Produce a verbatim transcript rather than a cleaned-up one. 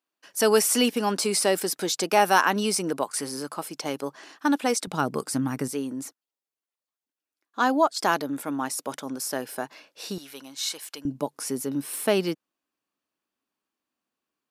So we're sleeping on two sofas pushed together and using the boxes as a coffee table and a place to pile books and magazines. I watched Adam from my spot on the sofa, heaving and shifting boxes in faded